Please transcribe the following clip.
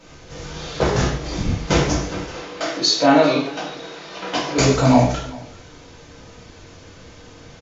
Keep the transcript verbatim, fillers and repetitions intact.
this panel will come out.